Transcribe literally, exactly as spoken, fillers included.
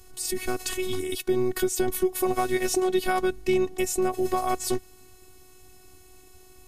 Psychiatrie. Ich bin Christian Pflug von Radio Essen und ich habe den Essener Oberarzt und